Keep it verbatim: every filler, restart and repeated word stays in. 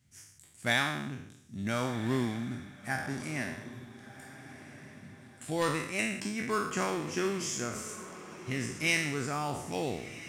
found no room at the inn. For the innkeeper told Joseph his inn was all full.